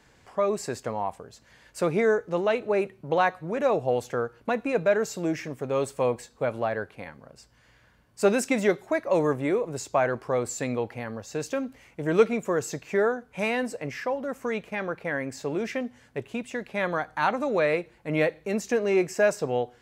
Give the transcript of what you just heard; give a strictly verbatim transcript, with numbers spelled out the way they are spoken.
Pro system offers. So here, the lightweight Black Widow holster might be a better solution for those folks who have lighter cameras. So this gives you a quick overview of the Spyder Pro single camera system. If you're looking for a secure, hands and shoulder-free camera carrying solution that keeps your camera out of the way and yet instantly accessible,